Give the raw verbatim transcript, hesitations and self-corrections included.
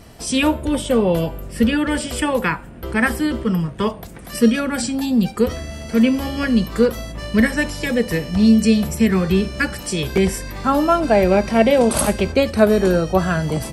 塩コショウ、すりおろし生姜、ガラスープの素、すりおろしにんにく、鶏もも肉、紫キャベツ、人参、セロリ、パクチーです。カオマンガイはタレをかけて食べるご飯です。